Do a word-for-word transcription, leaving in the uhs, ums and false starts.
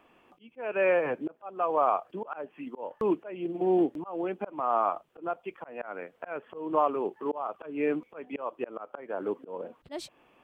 ပြီးခဲ့တဲ့နှစ်ပတ်လောက်က two I C ပေါ့သူ့တရင်မှုမဝင်းဖက်မှာတနက်ပစ်ခံရတယ်အဲဆုံးသွားလို့သူကတရင်ပိုက်ပြီးတော့ပြန်လာတိုက်တာလို့ပြောတယ်